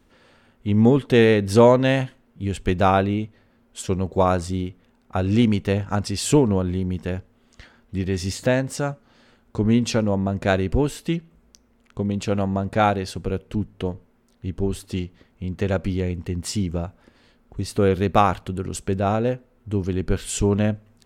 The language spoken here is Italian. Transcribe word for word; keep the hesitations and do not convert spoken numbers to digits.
In molte zone gli ospedali sono quasi al limite, anzi sono al limite di resistenza, cominciano a mancare i posti, cominciano a mancare soprattutto i posti in terapia intensiva. Questo è il reparto dell'ospedale dove le persone